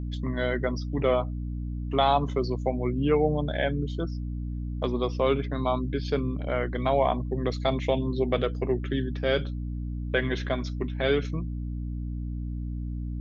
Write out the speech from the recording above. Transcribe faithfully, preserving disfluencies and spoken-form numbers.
ein äh, ganz guter Plan für so Formulierungen und Ähnliches. Also das sollte ich mir mal ein bisschen äh, genauer angucken. Das kann schon so bei der Produktivität, denke ich, ganz gut helfen.